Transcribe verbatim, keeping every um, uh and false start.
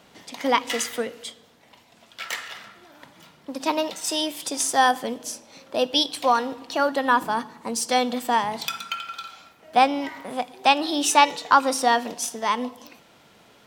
to collect his fruit. The tenant received his servants. They beat one, killed another, and stoned a third. Then, then he sent other servants to them,